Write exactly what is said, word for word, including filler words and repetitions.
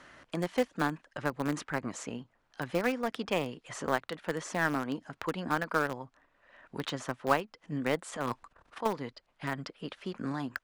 In the fifth month of a woman's pregnancy, a very lucky day is selected for the ceremony of putting on a girdle, which is of white and red silk, folded and eight feet in length.